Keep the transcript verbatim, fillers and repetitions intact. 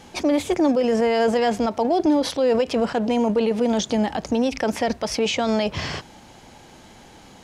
Мы действительно были завязаны на погодные условия. В эти выходные мы были вынуждены отменить концерт, посвященный